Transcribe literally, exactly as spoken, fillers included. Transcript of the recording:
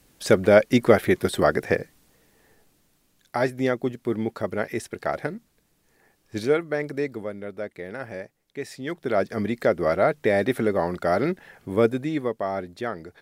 ਸਭ ਦਾ ਇੱਕ ਵਾਰ ਫਿਰ ਤੋਂ ਸਵਾਗਤ ਹੈ। ਅੱਜ ਦੀਆਂ ਕੁਝ ਪ੍ਰਮੁੱਖ ਖਬਰਾਂ ਇਸ ਪ੍ਰਕਾਰ ਹਨ। ਰਿਜ਼ਰਵ ਬੈਂਕ ਦੇ ਗਵਰਨਰ ਦਾ ਕਹਿਣਾ ਹੈ ਕਿ ਸੰਯੁਕਤ ਰਾਜ ਅਮਰੀਕਾ ਦੁਆਰਾ ਟੈਰਿਫ ਲਗਾਉਣ ਕਾਰਨ ਵੱਧਦੀ ਵਪਾਰ ਜੰਗ